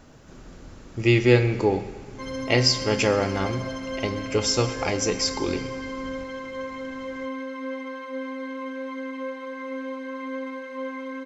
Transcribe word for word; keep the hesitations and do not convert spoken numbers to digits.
Vivien Goh, S Rajaratnam and Joseph Isaac Schooling.